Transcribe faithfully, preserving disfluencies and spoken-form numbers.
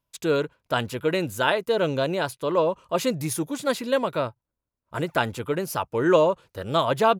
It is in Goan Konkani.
मास्टर तांचेकडेन जाय त्या रंगांनी आसतलो अशें दिसूंकुच नाशिल्लें म्हाका, आनी तांचेकडेन सांपडलो तेन्ना अजाप जालें.